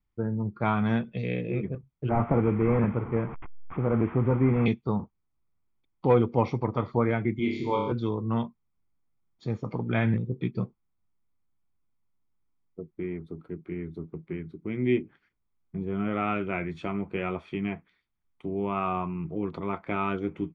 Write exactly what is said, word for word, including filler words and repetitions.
prende un cane e, Sì. e là sarebbe bene perché ci avrebbe il suo giardinetto, poi lo posso portare fuori anche dieci volte al giorno senza problemi, capito? Capito, capito, capito. Quindi in generale, dai, diciamo che alla fine tu, um, oltre alla casa e tutto